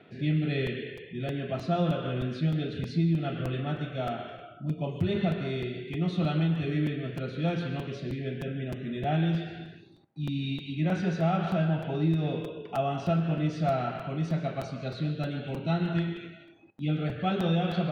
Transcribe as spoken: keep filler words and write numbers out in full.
En septiembre del año pasado, la prevención del suicidio, una problemática muy compleja que, que no solamente vive en nuestra ciudad, sino que se vive en términos generales. Y, y gracias a APSA hemos podido avanzar con esa, con esa capacitación tan importante y el respaldo de APSA